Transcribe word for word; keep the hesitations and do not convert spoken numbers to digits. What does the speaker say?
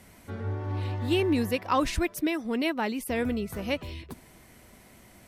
ये म्यूजिक ऑशविट्ज में होने वाली सेरेमनी से है